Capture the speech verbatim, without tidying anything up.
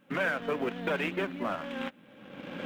America would study Islam.